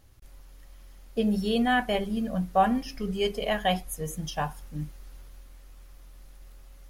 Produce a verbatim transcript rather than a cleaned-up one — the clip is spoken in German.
In Jena, Berlin und Bonn studierte er Rechtswissenschaften.